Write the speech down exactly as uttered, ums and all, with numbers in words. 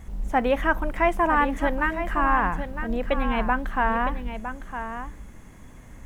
สวัสดีค่ะคนไข้สรานเชิญนั่งค่ะวันนี้เป็นยังไงบ้างคะเป็นยังไงบ้างคะ